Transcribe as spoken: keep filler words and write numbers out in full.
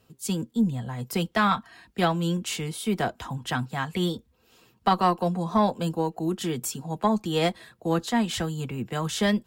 近一年来最大，表明持续的通胀压力。报告公布后，美国股指期货暴跌，国债收益率飙升，